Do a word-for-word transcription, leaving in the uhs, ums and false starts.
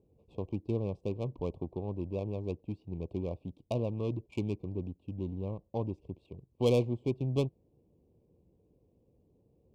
sur Twitter et Instagram pour être au courant des dernières actus cinématographiques à la mode. Je mets comme d'habitude les liens en description. Voilà, je vous souhaite une bonne